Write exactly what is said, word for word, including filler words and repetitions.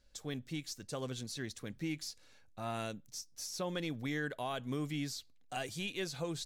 Twin Peaks, the television series Twin Peaks, uh, so many weird, odd movies. Uh, he is host